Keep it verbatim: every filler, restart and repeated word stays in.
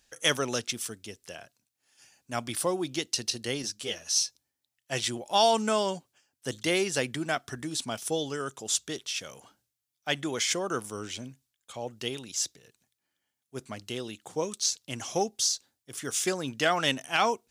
ever let you forget that. Now, before we get to today's guest, as you all know, the days I do not produce my full lyrical spit show, I do a shorter version called Daily Spit with my daily quotes in hopes if you're feeling down and out